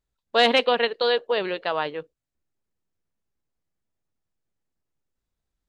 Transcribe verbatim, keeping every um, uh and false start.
Puedes recorrer todo el pueblo el caballo.